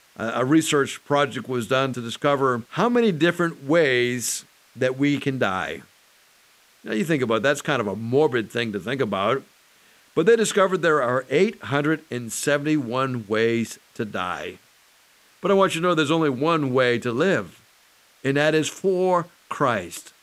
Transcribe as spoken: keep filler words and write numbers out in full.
a research project was done to discover how many different ways that we can die. Now you think about it, that's kind of a morbid thing to think about, but they discovered there are eight hundred seventy-one ways to die. But I want you to know there's only one way to live, and that is for Christ.